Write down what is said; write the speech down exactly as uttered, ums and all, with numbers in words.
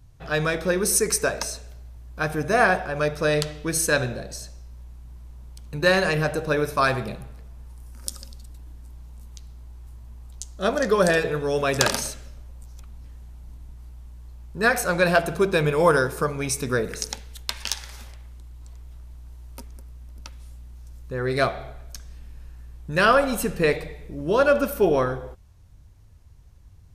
I might play with six dice. After that, I might play with seven dice. And then I'd have to play with five again. I'm going to go ahead and roll my dice. Next, I'm going to have to put them in order from least to greatest. There we go. Now I need to pick one of the four